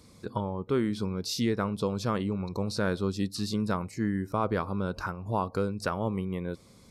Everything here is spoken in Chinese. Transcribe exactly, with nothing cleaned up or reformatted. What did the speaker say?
哦，对于整个企业当中，像以我们公司来说，其实执行长去发表他们的谈话跟展望明年的